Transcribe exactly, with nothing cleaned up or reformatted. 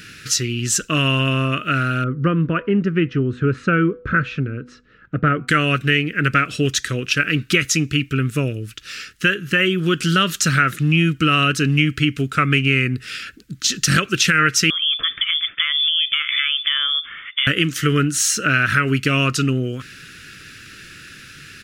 are uh, run by individuals who are so passionate about gardening and about horticulture and getting people involved that they would love to have new blood and new people coming in to help the charity influence uh, how we garden or